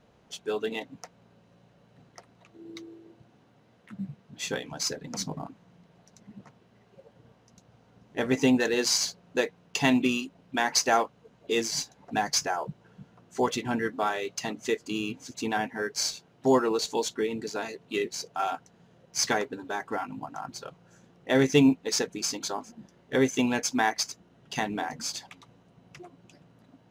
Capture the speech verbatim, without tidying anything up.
Just building it. I'll show you my settings. Hold on. Everything that is that can be maxed out is maxed out. fourteen hundred by ten fifty, fifty-nine hertz, borderless full screen because I use uh, Skype in the background and whatnot. So everything except VSync's off. Everything that's maxed can maxed.